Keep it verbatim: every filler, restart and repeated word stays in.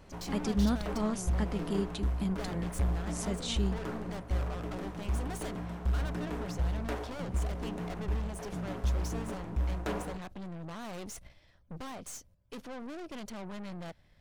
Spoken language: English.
"I did not pause at the gate you entered," said she. Thanks. And listen, I'm a kind of person. I don't have kids. I think everybody has different choices and, and things that happen in their lives. But if we're really going to tell women that